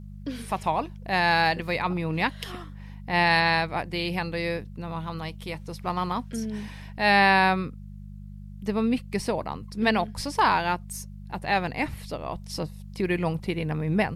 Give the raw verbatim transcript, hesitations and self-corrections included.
fatal. Eh, det var ju ammoniak. Eh, det händer ju när man hamnar i ketos bland annat. Mm. Eh, det var mycket sådant. Men också så här att, att även efteråt så tog det lång tid innan min mens